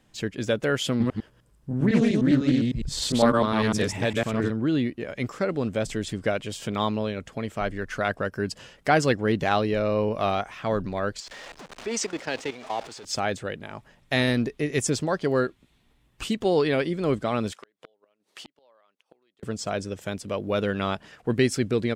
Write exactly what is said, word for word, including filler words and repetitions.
research is that there are some really, really smart minds as hedge funders and really incredible investors who've got just phenomenal, you know, twenty-five year track records. Guys like Ray Dalio, uh, Howard Marks, basically kind of taking opposite sides right now. And it, it's this market where people, you know, even though we've gone on this great bull run, people are on totally different sides of the fence about whether or not we're basically building up